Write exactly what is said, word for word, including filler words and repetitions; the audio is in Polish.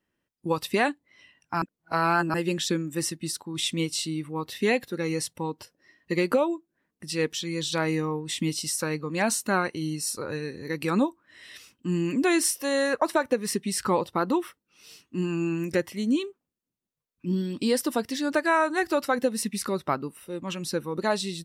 Łotwie, a, a na największym wysypisku śmieci w Łotwie, które jest pod Rygą, gdzie przyjeżdżają śmieci z całego miasta i z y, regionu. To jest y, otwarte wysypisko odpadów y, Getlini. I jest to faktycznie no, taka, jak to otwarte wysypisko odpadów. Możemy sobie wyobrazić